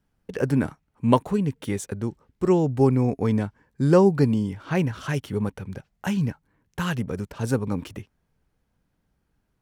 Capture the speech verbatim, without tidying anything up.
ꯑꯗꯨꯅ ꯃꯈꯣꯏꯅ ꯀꯦꯁ ꯑꯗꯨ ꯄ꯭ꯔꯣ ꯕꯣꯅꯣ ꯑꯣꯏꯅ ꯂꯧꯒꯅꯤ ꯍꯥꯏꯅ ꯍꯥꯏꯈꯤꯕ ꯃꯇꯝꯗ ꯑꯩꯅ ꯇꯥꯔꯤꯕ ꯑꯗꯨ ꯊꯥꯖꯕ ꯉꯝꯈꯤꯗꯦ!